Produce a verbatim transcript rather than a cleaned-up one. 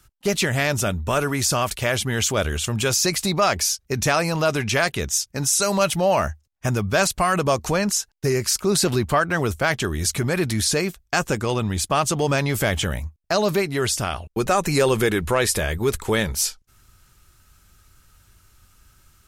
Get your hands on buttery soft cashmere sweaters from just sixty bucks, Italian leather jackets, and so much more. And the best part about Quince, they exclusively partner with factories committed to safe, ethical, and responsible manufacturing. Elevate your style without the elevated price tag with Quince.